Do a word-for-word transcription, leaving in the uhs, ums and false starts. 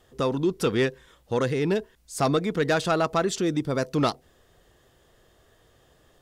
අවුරුදු උත්සවය හොරහේන සමගි ප්‍රජාශාලා පරිශ්‍රයේදී පැවැත්වුණා.